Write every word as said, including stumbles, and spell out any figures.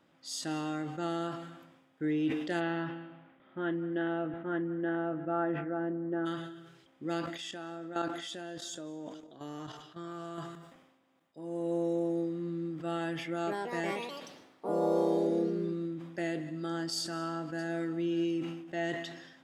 Sarva Prita Hanna Hanna Vajrana Raksha Raksha So Aha Om Vajrapet Om Pedma Savari Pet